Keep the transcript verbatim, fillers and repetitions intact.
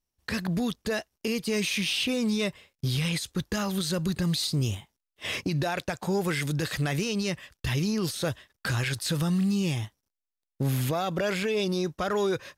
Как будто эти ощущения я испытал в забытом сне. И дар такого же вдохновения таился, кажется, во мне. В воображении порою